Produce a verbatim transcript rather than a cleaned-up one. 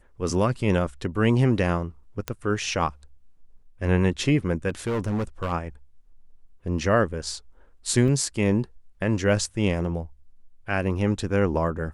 was lucky enough to bring him down with the first shot, and an achievement that filled him with pride. And Jarvis soon skinned and dressed the animal, adding him to their larder.